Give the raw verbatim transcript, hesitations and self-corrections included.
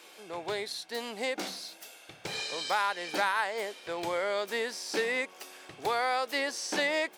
No wasting hips, body's right. The world is sick, world is sick.